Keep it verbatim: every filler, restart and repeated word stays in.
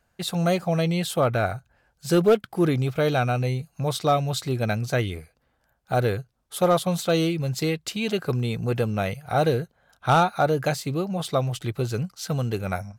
बे संनाय-खावनायनि स्वादा जोबोद गुरैनिफ्राय लानानै मस्ला-मस्लि गोनां जायो आरो सरासनस्रायै मोनसे थि रोखोमनि मोदोमनाय आरो हा आरो गासिबो मस्ला-मस्लिफोरजों सोमोन्दो गोनां।